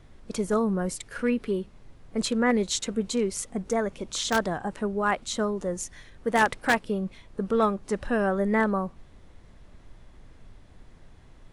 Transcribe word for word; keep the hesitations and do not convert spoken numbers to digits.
It is almost creepy, and she managed to produce a delicate shudder of her white shoulders without cracking the Blanc de Pearl enamel.